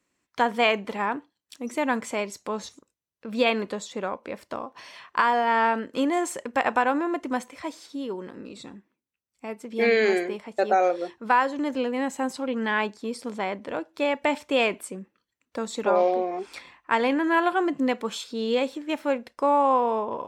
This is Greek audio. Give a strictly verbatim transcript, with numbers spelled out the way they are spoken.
τα δέντρα, δεν ξέρω αν ξέρεις πώς βγαίνει το σιρόπι αυτό, αλλά είναι παρόμοιο με τη μαστίχα χείου νομίζω. Έτσι βγαίνει mm, τη μαστίχα χείου. Βάζουν δηλαδή ένα σαν σωληνάκι στο δέντρο και πέφτει έτσι το σιρόπι. Oh. Αλλά είναι ανάλογα με την εποχή, έχει διαφορετικό